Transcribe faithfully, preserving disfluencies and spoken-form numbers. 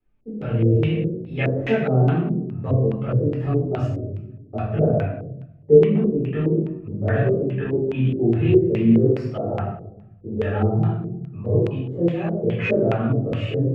प्रदेशे यक्षगानं बहु प्रसिद्धम् अस्ति। अत्र तेलुगुतिट्टु बडगुतिट्टु इति उभे शैल्यौ स्तः जनाः बहु इच्छया यक्षगानं पश्यन्ति।